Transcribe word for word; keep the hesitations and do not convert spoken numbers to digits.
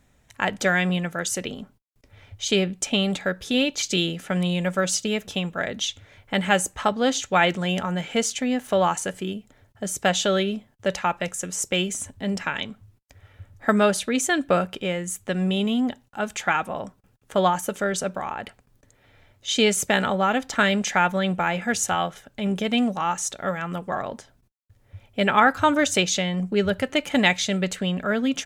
at Durham University. She obtained her P H D from the University of Cambridge and has published widely on the history of philosophy, especially the topics of space and time. Her most recent book is The Meaning of Travel: Philosophers Abroad. She has spent a lot of time traveling by herself and getting lost around the world. In our conversation, we look at the connection between early